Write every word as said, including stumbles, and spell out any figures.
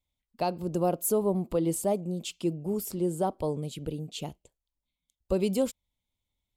как в дворцовом палисадничке гусли за полночь бренчат. Поведешь